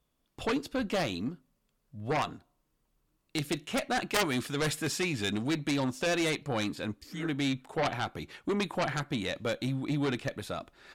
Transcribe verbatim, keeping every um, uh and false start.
Points per game, one. If it kept that going for the rest of the season, we'd be on thirty-eight points and probably be quite happy. We wouldn't be quite happy yet, but he he would have kept us up.